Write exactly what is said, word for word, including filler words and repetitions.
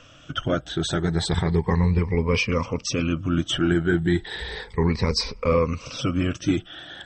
ვთქვათ, საგადასახადო კანონმდებლობაში განხორციელებული ცვლილებები, რომლითაც ზოგიერთი